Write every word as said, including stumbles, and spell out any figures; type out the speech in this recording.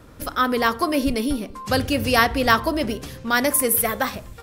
आम इलाकों में ही नहीं है बल्कि वीआईपी इलाकों में भी मानक से ज्यादा है।